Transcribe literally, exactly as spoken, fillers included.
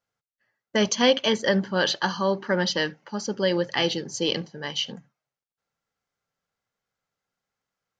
They take as input a whole primitive, possibly with agency information.